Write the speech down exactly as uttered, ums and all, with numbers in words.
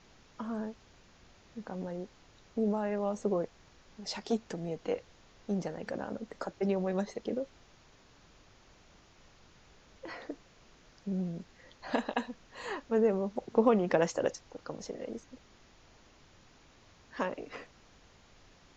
はい。なんかあんまり見栄えはすごいシャキッと見えていいんじゃないかななんて勝手に思いましたけど。うん。まあでも、ご本人からしたらちょっとかもしれないですね。はい。